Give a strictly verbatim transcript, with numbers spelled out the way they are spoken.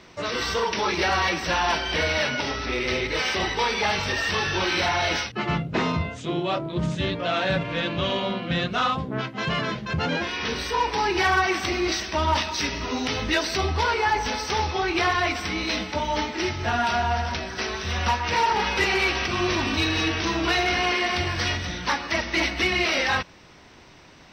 Eu sou Goiás até morrer, eu sou Goiás, eu sou Goiás. Sua torcida é fenomenal. Eu sou Goiás Esporte Clube, eu sou Goiás, eu sou Goiás e vou gritar até o peito me doer, até perder a